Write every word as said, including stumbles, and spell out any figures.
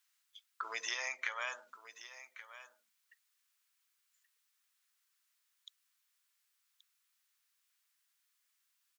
كوميديان كمان كوميديان كمان